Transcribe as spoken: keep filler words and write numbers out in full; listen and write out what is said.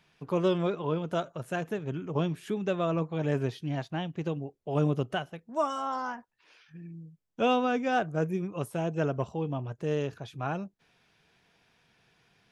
כל הזמן רואים אותה עושה את זה, ורואים שום דבר לא קורה לאיזה שנייה, שניים, פתאום רואים אותו טסק, וואי! אומייגאד, ואז היא עושה את זה לבחור עם המטה חשמל,